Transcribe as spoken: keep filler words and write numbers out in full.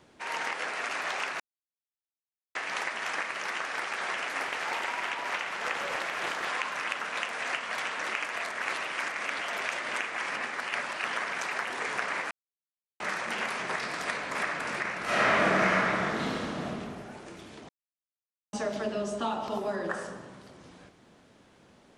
For those thoughtful words.